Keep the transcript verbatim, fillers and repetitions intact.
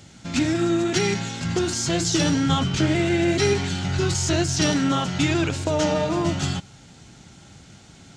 Beauty, who says you're not pretty? Who says you're not beautiful?